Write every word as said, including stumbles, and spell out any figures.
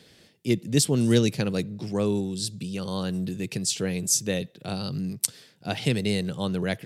it this one really kind of like grows beyond the constraints that um, uh, Hem It In on the record